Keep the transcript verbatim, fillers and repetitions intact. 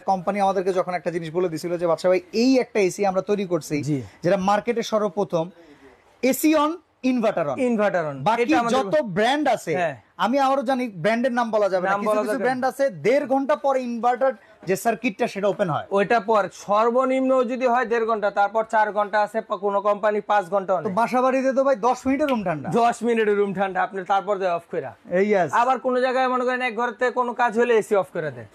Company আমাদেরকে যখন একটা জিনিস বলে দিছিল যে বাদশা ভাই এই একটা এসি আমরা তৈরি করছি যেটা মার্কেটে সর্বপ্রথম AC on inverter on inverter on বাকি যত ব্র্যান্ড আছে আমি আরো জানি ব্র্যান্ডের নাম বলা যাবে না, কিছু কিছু ব্র্যান্ড আছে দেড় ঘন্টা পরে ইনভার্টার যে সার্কিটটা সেটা ওপেন হয়, ওইটা পর সর্বনিম্ন যদি হয় দেড় ঘন্টা, তারপর চার ঘন্টা আছে, কোন কোম্পানি পাঁচ ঘন্টা। তো বাসাবাড়িতে তো ভাই দশ মিনিটের রুম ঠান্ডা, দশ মিনিটের রুম ঠান্ডা আপনি তারপর দেয় অফ করে। এই আবার কোন জায়গায় মনে করেন এক ঘরেতে কোনো কাজ হলে এসি অফ করে দেয়।